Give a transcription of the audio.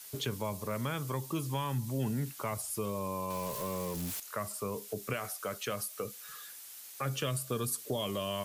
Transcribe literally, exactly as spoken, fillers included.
ceva vreme, vreo câțiva ani buni ca să, ca să oprească această, această răscoală